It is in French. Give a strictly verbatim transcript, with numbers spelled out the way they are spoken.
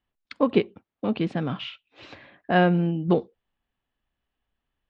OK, OK, ça marche. Hem, bon